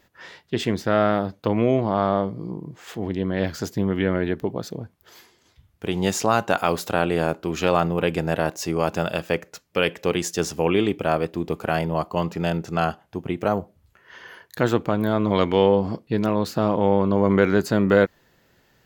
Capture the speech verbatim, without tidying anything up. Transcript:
teším sa tomu a uvidíme, jak sa s tým budeme vedieť popasovať. Priniesla tá Austrália tú želanú regeneráciu a ten efekt, pre ktorý ste zvolili práve túto krajinu a kontinent na tú prípravu? Každopádne áno, lebo jednalo sa o november, december.